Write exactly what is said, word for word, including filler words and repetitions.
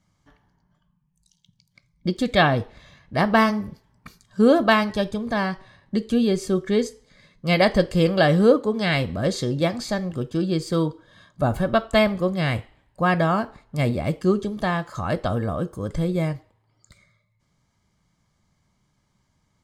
Đức Chúa Trời đã ban hứa ban cho chúng ta Đức Chúa Giêsu Christ. Ngài đã thực hiện lời hứa của Ngài bởi sự giáng sanh của Chúa Giêsu và phép báp têm của Ngài. Qua đó, Ngài giải cứu chúng ta khỏi tội lỗi của thế gian.